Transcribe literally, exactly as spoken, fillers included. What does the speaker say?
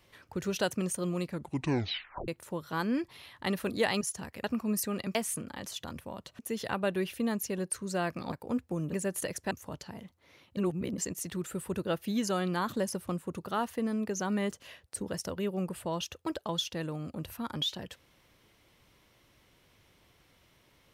Kulturstaatsministerin Monika Grütters steckt voran. Eine von ihr eingesetzte Expertenkommission in Essen als Standort. Sich aber durch finanzielle Zusagen und Bund gesetzte Expertenvorteil. Im Lobenbildungsinstitut für Fotografie sollen Nachlässe von Fotografinnen gesammelt, zu Restaurierung geforscht und Ausstellungen und Veranstaltungen.